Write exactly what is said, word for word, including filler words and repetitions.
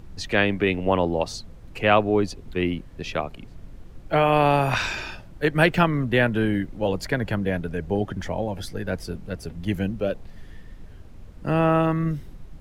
This game being won or lost. Cowboys v the Sharkies. Uh, it may come down to, well, it's going to come down to their ball control. Obviously, that's a that's a given. But um,